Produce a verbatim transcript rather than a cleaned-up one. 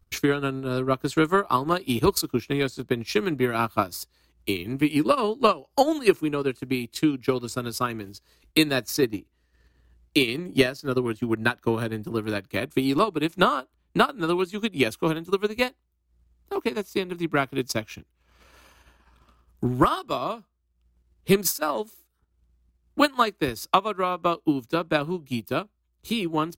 Shviran on uh, Ruckus River, Alma, I Hilksakushna Yosef ben Shimon Bir Achas. In Ve'ilo, lo, only if we know there to be two Jodas unassignments in that city. In, yes, in other words, you would not go ahead and deliver that get. Ve'ilo, but if not, not, in other words, you could, yes, go ahead and deliver the get. Okay, that's the end of the bracketed section. Rabbah himself went like this. Avad Rabbah Uvda Bahu Gita. He once